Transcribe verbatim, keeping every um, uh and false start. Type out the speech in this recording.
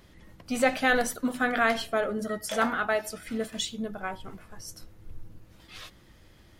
Dieser Kern ist umfangreich, weil unsere Zusammenarbeit so viele verschiedene Bereiche umfasst.